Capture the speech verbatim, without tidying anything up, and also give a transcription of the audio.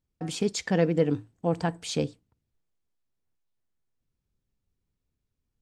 bir şey çıkarabilirim. Ortak bir şey.